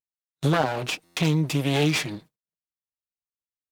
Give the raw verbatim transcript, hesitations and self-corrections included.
large king deviation.